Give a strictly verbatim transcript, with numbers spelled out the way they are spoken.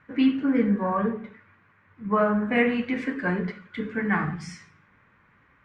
The people involved were very difficult to pronounce.